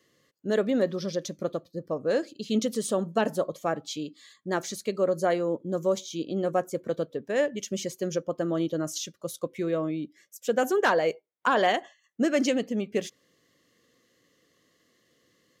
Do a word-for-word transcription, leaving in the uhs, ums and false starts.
My robimy dużo rzeczy prototypowych i Chińczycy są bardzo otwarci na wszystkiego rodzaju nowości, innowacje, prototypy. Liczmy się z tym, że potem oni to nas szybko skopiują i sprzedadzą dalej, ale my będziemy tymi pierwszymi.